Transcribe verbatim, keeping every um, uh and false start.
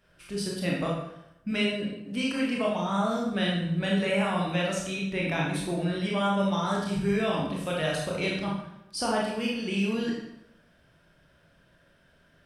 Det er september. Men ligegyldigt hvor meget man, man lærer om, hvad der skete dengang i skolen, lige meget hvor meget de hører om det fra deres forældre, så har de jo ikke levet